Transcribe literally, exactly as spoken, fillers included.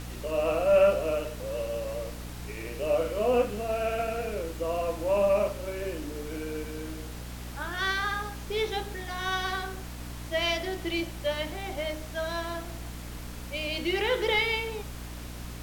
tristesse et du regret